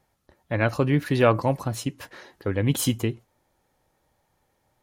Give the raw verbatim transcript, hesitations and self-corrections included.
Elle introduit plusieurs grands principes comme la mixité.